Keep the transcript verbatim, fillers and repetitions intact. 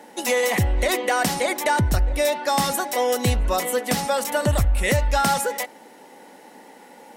ਏਡਾ ਏਡਾ ਧੱਕੇ ਕਾਸ ਤੋਂ ਨੀ ਪਰਸ ਚ ਪਿਸਟਲ ਰੱਖੇ ਕਾਸ